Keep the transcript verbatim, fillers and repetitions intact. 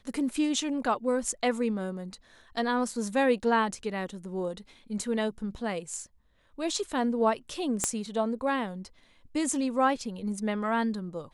The confusion got worse every moment, and Alice was very glad to get out of the wood into an open place, where she found the White King seated on the ground, busily writing in his memorandum book.